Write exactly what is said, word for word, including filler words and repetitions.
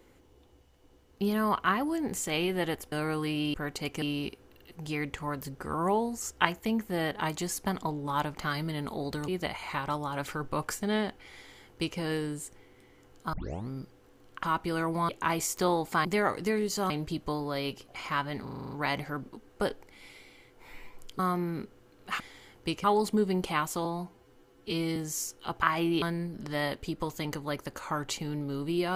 You know, I wouldn't say that it's really particularly geared towards girls. I think that I just spent a lot of time in an older that had a lot of her books in it because um, popular one, I still find there there's um, people like haven't read her, but um, because Howl's Moving Castle is a one that people think of like the cartoon movie of.